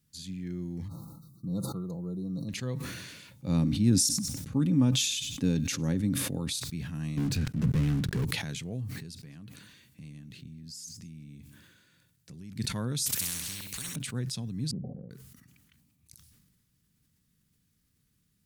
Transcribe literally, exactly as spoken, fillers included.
as you may have heard already in the intro, um, he is pretty much the driving force behind the band Go Casual, his band, and he's the the lead guitarist, and he pretty much writes all the music about it.